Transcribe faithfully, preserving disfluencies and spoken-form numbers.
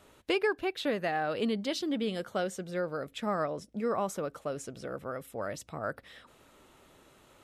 Bigger picture, though, in addition to being a close observer of Charles, you're also a close observer of Forest Park.